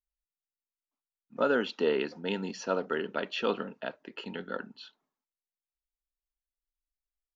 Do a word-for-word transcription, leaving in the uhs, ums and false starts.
Mother's Day is mainly celebrated by children at the kindergartens.